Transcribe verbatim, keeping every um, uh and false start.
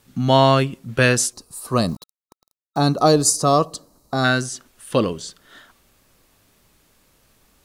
my best friend. And I'll start as follows.